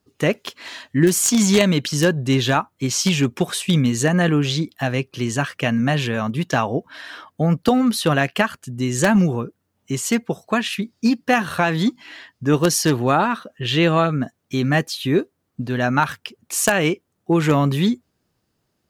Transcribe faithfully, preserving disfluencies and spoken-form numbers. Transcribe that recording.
tech, le sixième épisode déjà, et si je poursuis mes analogies avec les arcanes majeurs du tarot, on tombe sur la carte des amoureux, et c'est pourquoi je suis hyper ravi de recevoir Jérôme et Mathieu de la marque Tsae aujourd'hui